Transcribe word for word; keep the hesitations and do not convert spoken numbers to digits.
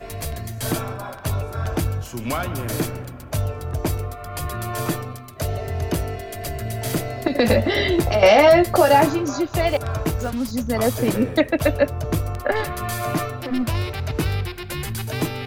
Sumanye. É, coragens diferentes, vamos dizer assim.